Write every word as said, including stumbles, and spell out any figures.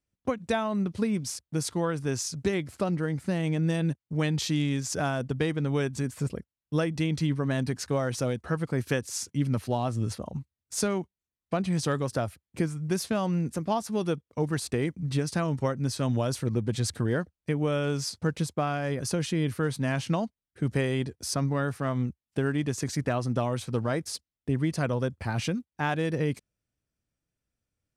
put down the plebes. The score is this big thundering thing. And then when she's uh, the babe in the woods, it's this like light, dainty, romantic score. So it perfectly fits even the flaws of this film. So bunch of historical stuff, because this film, it's impossible to overstate just how important this film was for Lubitsch's career. It was purchased by Associated First National, who paid somewhere from thirty thousand to sixty thousand dollars for the rights. They retitled it Passion, added a